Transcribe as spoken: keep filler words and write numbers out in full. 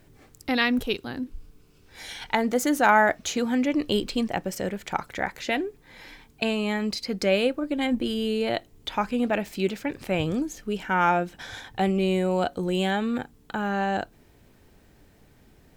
And I'm Caitlin. And this is our two hundred eighteenth episode of Talk Direction. And today we're going to be talking about a few different things. We have a new Liam uh,